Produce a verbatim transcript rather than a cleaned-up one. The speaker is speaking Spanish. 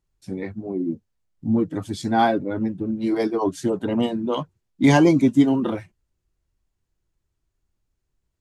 Es muy, muy profesional, realmente un nivel de boxeo tremendo. Y es alguien que tiene un respeto